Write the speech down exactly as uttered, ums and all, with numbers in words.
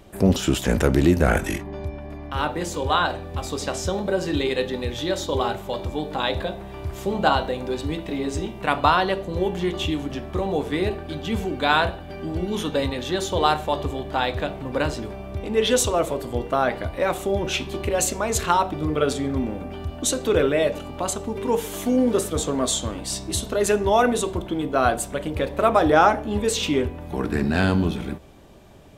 com sustentabilidade. A A B Solar, Associação Brasileira de Energia Solar Fotovoltaica, fundada em dois mil e treze, trabalha com o objetivo de promover e divulgar o uso da energia solar fotovoltaica no Brasil. A energia solar fotovoltaica é a fonte que cresce mais rápido no Brasil e no mundo. O setor elétrico passa por profundas transformações. Isso traz enormes oportunidades para quem quer trabalhar e investir. Coordenamos